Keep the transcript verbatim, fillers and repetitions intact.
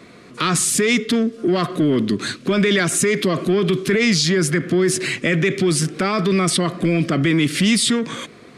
aceito o acordo. Quando ele aceita o acordo, três dias depois é depositado na sua conta benefício